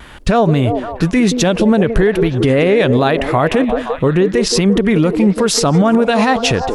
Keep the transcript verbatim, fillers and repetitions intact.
Tell me, did these gentlemen appear to be gay and light-hearted, or did they seem to be looking for someone with a hatchet?